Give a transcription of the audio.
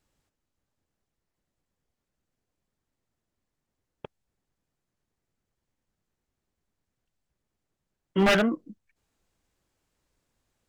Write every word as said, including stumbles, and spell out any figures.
Umarım